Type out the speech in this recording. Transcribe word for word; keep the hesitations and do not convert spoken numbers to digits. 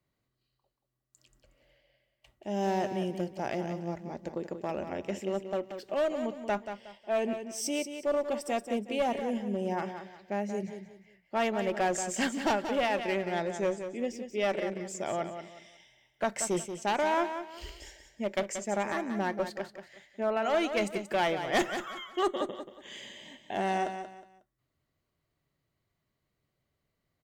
Ää, niin tota, en ole varma, että kuinka paljon oikeasti loppujen lopuksi on, mutta ää, siitä porukasta jattiin pienryhmiä ja pääsin vaimoni kanssa samaan pienryhmään. Eli yhdessä pienryhmässä on kaksi Saraa ja kaksi Sara Ämmää, koska me ollaan oikeasti kaimoja. ää,